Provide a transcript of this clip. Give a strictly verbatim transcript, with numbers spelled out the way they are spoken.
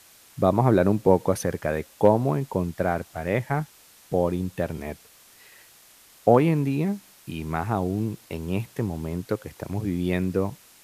Vamos a hablar un poco acerca de cómo encontrar pareja por internet. Hoy en día, y más aún en este momento que estamos viviendo